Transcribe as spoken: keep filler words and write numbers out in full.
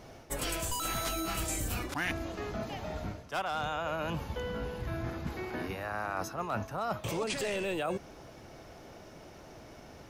짜란. 이야, 사람 많다. 두 번째는 야구